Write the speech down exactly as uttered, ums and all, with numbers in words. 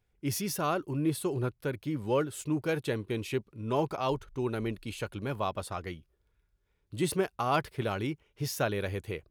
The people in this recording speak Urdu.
اسی سال انیس سو انہتر کی ورلڈ سنوکر چیمپئن شپ ناک آؤٹ ٹورنامنٹ کی شکل میں واپس آگئی، جس میں آٹھ کھلاڑی حصہ لے رہے تھے۔